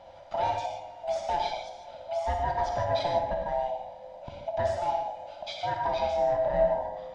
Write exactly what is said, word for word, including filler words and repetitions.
Третье. Беспечность. Всегда быть спокойным и покойным. Последнее. Четвертое жизненное правило.